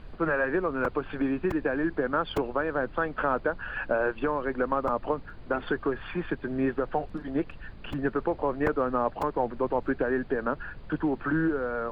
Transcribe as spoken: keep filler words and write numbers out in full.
Dans la ville, on a la possibilité d'étaler le paiement sur vingt, vingt-cinq, trente ans euh, via un règlement d'emprunt. Dans ce cas-ci, c'est une mise de fonds unique qui ne peut pas provenir d'un emprunt dont on peut étaler le paiement. Tout au plus, euh,